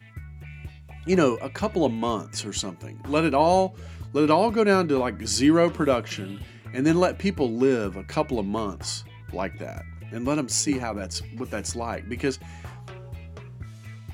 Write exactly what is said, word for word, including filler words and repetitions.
you know, a couple of months or something. Let it all, let it all go down to like zero production, and then let people live a couple of months like that, and let them see how that's, what that's like. Because